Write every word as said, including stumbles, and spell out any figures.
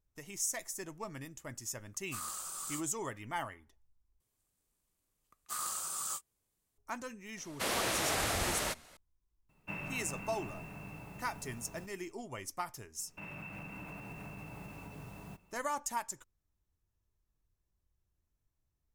that he sexted a woman in twenty seventeen. He was already married. And unusual choices at prison. He is a bowler. Captains are nearly always batters. There are tactical